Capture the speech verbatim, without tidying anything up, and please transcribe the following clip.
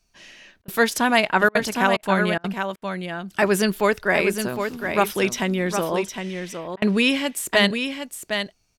The first time I ever went to California, went to California, I was in fourth grade. I was in so fourth grade, roughly so ten years roughly old. ten years old, and we had spent and we had spent